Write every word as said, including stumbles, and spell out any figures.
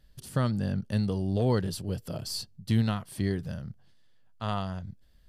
from them, and the Lord is with us. Do not fear them. Um,